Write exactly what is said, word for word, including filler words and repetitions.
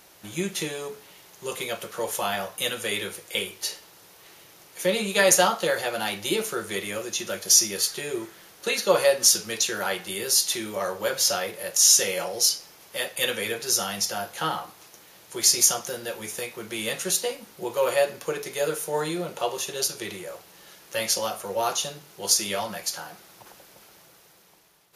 YouTube, looking up the profile Innovative eight. If any of you guys out there have an idea for a video that you'd like to see us do, please go ahead and submit your ideas to our website at sales at innovative designs dot com. If we see something that we think would be interesting, we'll go ahead and put it together for you and publish it as a video. Thanks a lot for watching. We'll see you all next time.